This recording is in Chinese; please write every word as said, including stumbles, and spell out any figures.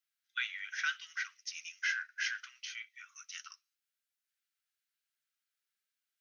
位于山东省济宁市市中区约河街道。